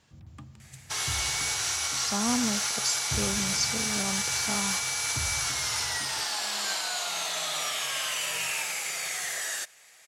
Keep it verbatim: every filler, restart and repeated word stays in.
Самый последний сезон Пса.